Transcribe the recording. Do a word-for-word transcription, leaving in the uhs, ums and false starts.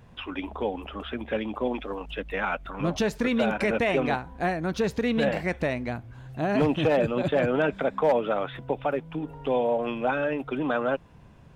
sull'incontro, senza l'incontro non c'è teatro. Non no? c'è streaming Questa che relazione... tenga, eh, non c'è streaming eh. che tenga. Eh? Non c'è, non c'è, è un'altra cosa, si può fare tutto online così, ma è un'altra